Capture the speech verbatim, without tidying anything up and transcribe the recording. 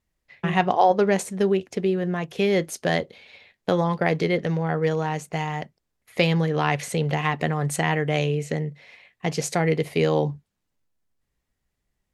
I have all the rest of the week to be with my kids, but the longer I did it, the more I realized that family life seemed to happen on Saturdays, and I just started to feel